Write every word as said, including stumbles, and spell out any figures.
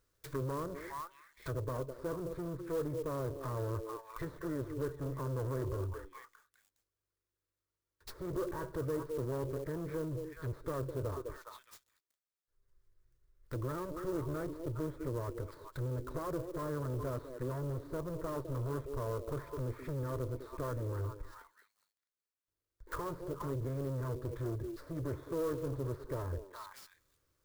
For launch, at about seventeen forty-five hour, history is written on the Hoiberg. Sieber activates the Walter engine and starts it up. The ground crew ignites the booster rockets, and in a cloud of fire and dust, the almost seven thousand horsepower push the machine out of its starting ramp. Constantly gaining altitude, Sieber soars into the sky.